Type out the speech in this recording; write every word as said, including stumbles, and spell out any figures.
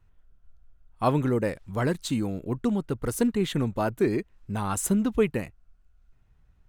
அவங்களோட வளர்ச்சியும் ஒட்டுமொத்த பிரசன்டேஷனும் பாத்து நான் அசந்து போயிட்டேன்.